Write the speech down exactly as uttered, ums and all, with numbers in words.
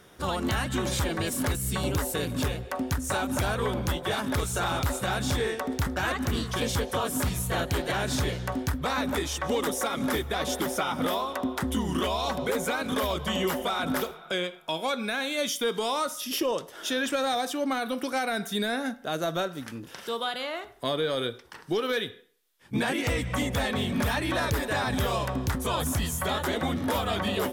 تا نجوشه مثل سیر و سرکه، سبزه رو نگه تا سبزتر شه، قد میکشه تا سیزده به درشه. بعدش برو سمت دشت و صحرا، تو راه بزن رادیو فردا. آقا نه این اشتباس. چی شد؟ شعرش بعد عوض با مردم تو قرنطینه. از اول بگین. دوباره؟ آره آره برو بریم. نری عید دیدنی نری لب دریا، تا سیزده بمون با رادیو